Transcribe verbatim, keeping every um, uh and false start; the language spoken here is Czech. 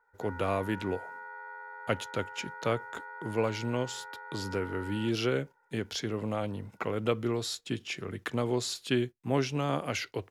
jako dávidlo. Ať tak či tak, vlažnost zde ve víře je přirovnáním k ledabilosti či liknavosti, možná až od